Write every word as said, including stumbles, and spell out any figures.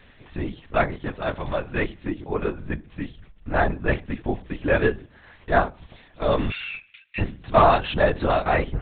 sage ich jetzt einfach mal sechzig oder siebzig, nein, sechzig, fünfzig Levels, ja, ähm, ist zwar schnell zu erreichen,